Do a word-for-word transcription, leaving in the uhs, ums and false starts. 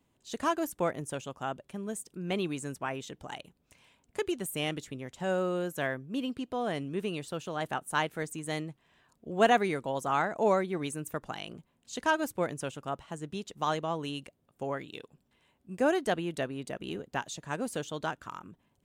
Chicago Sport and Social Club can list many reasons why you should play. It could be the sand between your toes, or meeting people and moving your social life outside for a season. Whatever your goals are, or your reasons for playing, Chicago Sport and Social Club has a beach volleyball league for you. Go to w w w dot chicago social dot com